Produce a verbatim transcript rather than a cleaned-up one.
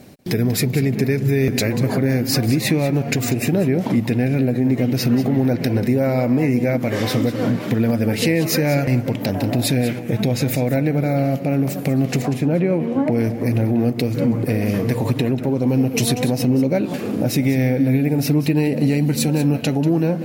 Tenemos siempre el interés de traer mejores servicios a nuestros funcionarios y tener a la Clínica Andasalud como una alternativa médica para resolver problemas de emergencia es importante. Entonces, esto va a ser favorable para, para, los, para nuestros funcionarios, pues en algún momento eh, descongestionar un poco también nuestro sistema de salud local. Así que la Clínica Andasalud tiene ya inversiones en nuestra comuna.